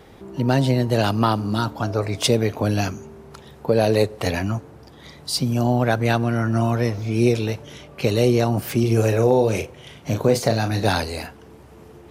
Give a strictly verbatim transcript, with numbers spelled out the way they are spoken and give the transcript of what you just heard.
L'immagine della mamma quando riceve quella, quella lettera, no? Signora, abbiamo l'onore di dirle che lei ha un figlio eroe e questa è la medaglia.